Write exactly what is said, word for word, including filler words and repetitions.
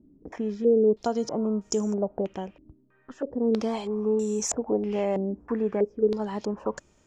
في جين واضطريت اني نديهم لوبيطال. وشكرا كاع اللي سول وليداتي، والله العظيم شكرا.